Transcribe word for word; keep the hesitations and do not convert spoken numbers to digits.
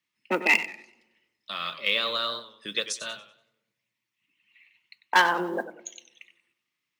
Okay. Uh, A L L, who gets that? Um,